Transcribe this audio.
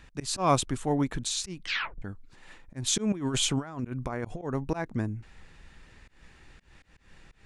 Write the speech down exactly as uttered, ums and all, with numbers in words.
They saw us before we could seek shelter, and soon we were surrounded by a horde of black men.